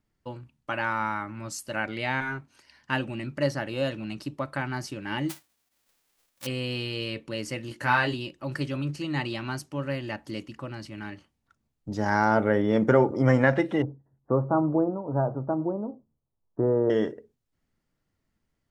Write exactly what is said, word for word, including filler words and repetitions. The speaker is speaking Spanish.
para mostrarle a algún empresario de algún equipo acá nacional. Eh, puede ser el Cali, aunque yo me inclinaría más por el Atlético Nacional. Ya, re bien, pero imagínate que sos tan bueno, o sea, sos tan bueno que